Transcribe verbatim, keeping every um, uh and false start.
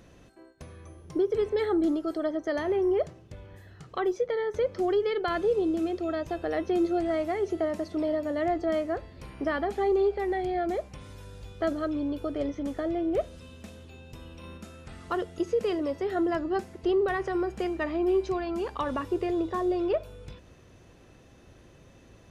बीच बीच में हम भिंडी को थोड़ा सा चला लेंगे और इसी तरह से थोड़ी देर बाद ही भिंडी में थोड़ा सा कलर चेंज हो जाएगा, इसी तरह का सुनहरा कलर आ जाएगा। ज़्यादा फ्राई नहीं करना है हमें, तब हम भिंडी को तेल से निकाल लेंगे। और इसी तेल में से हम लगभग तीन बड़ा चम्मच तेल कढ़ाई में ही छोड़ेंगे और बाकी तेल निकाल लेंगे।